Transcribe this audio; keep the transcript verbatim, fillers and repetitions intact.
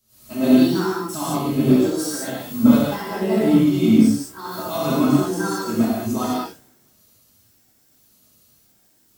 melihat target individuals, but can they use other muscles to like